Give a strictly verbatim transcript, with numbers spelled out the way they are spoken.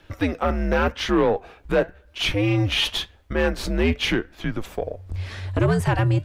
something unnatural that changed man's nature through the fall. 여러분, 사람이